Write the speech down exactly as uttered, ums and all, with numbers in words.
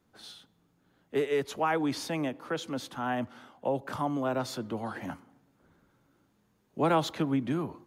It's why we sing at Christmas time, "Oh, come, let us adore him." What else could we do?